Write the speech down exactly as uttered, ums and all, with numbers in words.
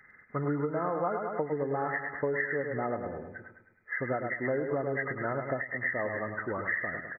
When we were now right over the last cloister of Malamode, so that its lay brothers could manifest themselves unto our sight,